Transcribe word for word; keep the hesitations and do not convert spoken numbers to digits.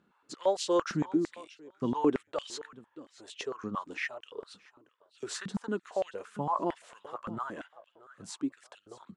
It's also Tribuki, the Lord of Dusk, whose children are the shadows, who sitteth in a corner far off from Habanaya, and speaketh to none.